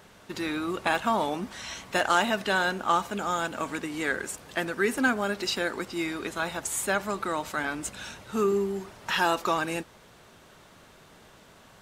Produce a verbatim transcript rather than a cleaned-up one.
to do at home that I have done off and on over the years. And the reason I wanted to share it with you is I have several girlfriends who have gone in